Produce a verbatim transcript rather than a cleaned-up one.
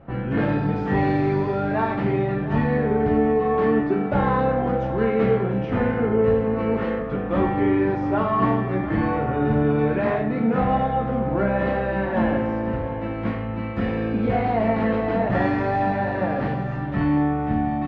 Let me see what I can do to find what's real and true, to focus on the good and ignore the rest. Yeah.